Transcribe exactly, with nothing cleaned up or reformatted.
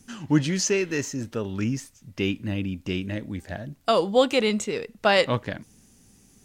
Would you say this is the least date nighty date night we've had? Oh, we'll get into it, but okay.